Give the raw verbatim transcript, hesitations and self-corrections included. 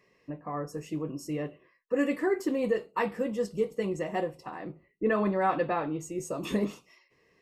in the car so she wouldn't see it. But it occurred to me that I could just get things ahead of time. You know, when you're out and about and you see something.